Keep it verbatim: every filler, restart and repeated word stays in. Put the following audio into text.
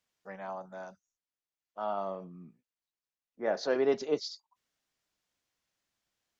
every now and then. Um, yeah, so I mean, it's it's